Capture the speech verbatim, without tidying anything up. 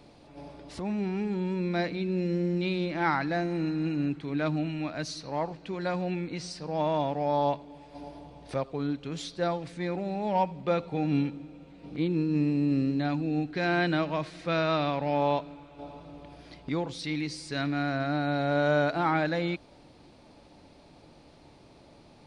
ثم إني أعلنت لهم وأسررت لهم إسرارا فقلت استغفروا ربكم إنه كان غفارا يرسل السماء عليكم